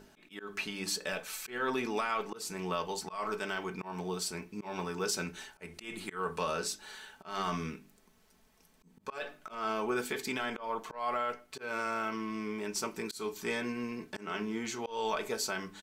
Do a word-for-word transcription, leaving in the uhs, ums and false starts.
earpiece at fairly loud listening levels, louder than I would normal listen, normally listen. I did hear a buzz. Um, but uh, with a fifty-nine dollar product um, and something so thin and unusual, I guess I'm